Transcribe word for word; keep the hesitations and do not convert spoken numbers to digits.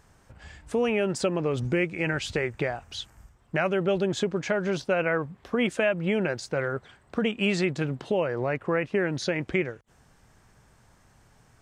filling in some of those big interstate gaps. Now they're building superchargers that are prefab units that are pretty easy to deploy, like right here in Saint Peter.